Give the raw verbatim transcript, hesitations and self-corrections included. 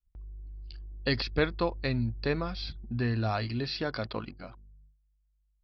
Experto en temas de la Iglesia católica.